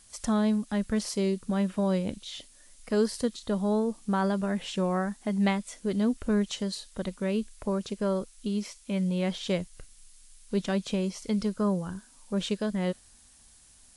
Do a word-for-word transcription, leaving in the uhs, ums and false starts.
This time I pursued my voyage, coasted the whole Malabar shore, and met with no purchase but a great Portugal East India ship, which I chased into Goa, where she got out.